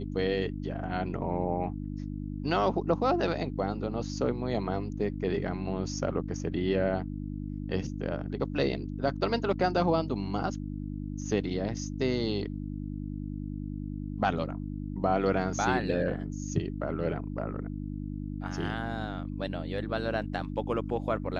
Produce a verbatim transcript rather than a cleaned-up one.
y pues ya no, no, lo juego de vez en cuando, no soy muy amante que digamos a lo que sería este uh, League of Legends. Actualmente lo que anda jugando más sería este Valorant. Valorant, Valorant. Sí, sí, Valorant, Valorant. Ah, sí. Bueno, yo el Valorant tampoco lo puedo jugar por la